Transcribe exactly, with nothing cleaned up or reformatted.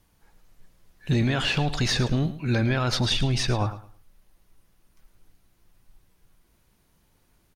Les mères chantres y seront, la mère Ascension y sera.